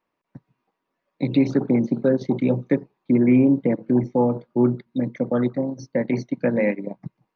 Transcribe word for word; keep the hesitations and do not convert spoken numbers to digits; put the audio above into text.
It is the principal city of the Killeen-Templeforth Hood Metropolitan Statistical Area.